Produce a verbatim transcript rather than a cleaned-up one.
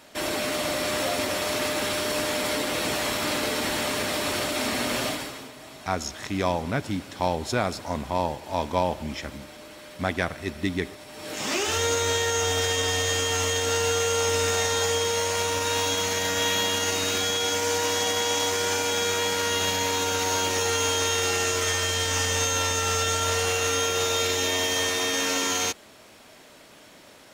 از خیانتی تازه از آنها آگاه می شوید، مگر عده